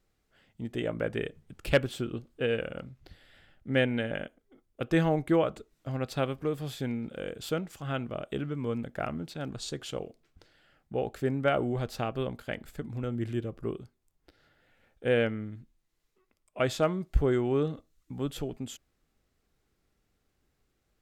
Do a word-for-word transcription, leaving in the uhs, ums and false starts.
en idé om, hvad det kan betyde. Øh, men, øh, og det har hun gjort. Hun har taget blod fra sin øh, søn, fra han var elleve måneder gammel, til han var seks år. Hvor kvinden hver uge har tappet omkring fem hundrede milliliter blod. Øh, og i samme periode modtog den